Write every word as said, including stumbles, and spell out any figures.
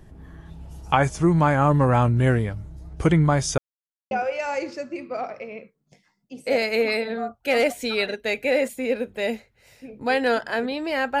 I threw my arm around Miriam, putting myself... Y yo tipo... Eh, eh, ¿Qué decirte? ¿Qué decirte? Bueno, a mí me ha pasado...